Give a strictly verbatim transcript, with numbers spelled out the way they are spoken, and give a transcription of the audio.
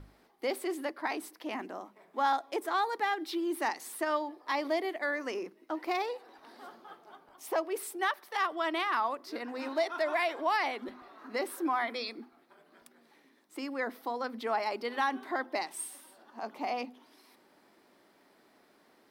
This is the Christ candle. Well, it's all about Jesus, so I lit it early, okay? So we snuffed that one out, and we lit the right one this morning. See, we're full of joy. I did it on purpose, okay?